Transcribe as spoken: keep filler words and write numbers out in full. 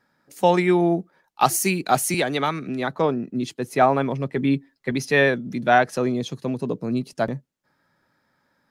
portfóliu asi, asi ja nemám nejako nič špeciálne, možno keby, keby ste vy dvaja chceli niečo k tomuto doplniť, tak...